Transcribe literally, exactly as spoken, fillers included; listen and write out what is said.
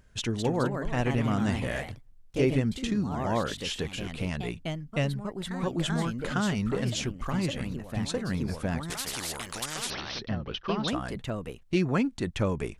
Mister Lord, Lord patted him on the head, gave him two large sticks of candy, and, and what was more, what was more kind and surprising, considering the fact that he was cross-eyed and was cross-eyed, he winked at Toby. He winked at Toby.